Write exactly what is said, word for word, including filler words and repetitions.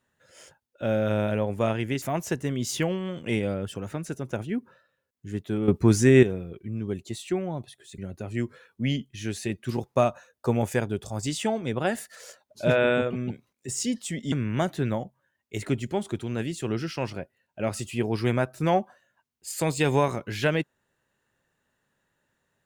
Heu, alors on va arriver fin de cette émission et heu, sur la fin de cette interview, je vais te poser, heu, une nouvelle question, hein, parce que c'est une interview. Oui, je sais toujours pas comment faire de transition, mais bref. Hem, si tu y maintenant, est-ce que tu penses que ton avis sur le jeu changerait? Alors si tu y rejouais maintenant, sans y avoir jamais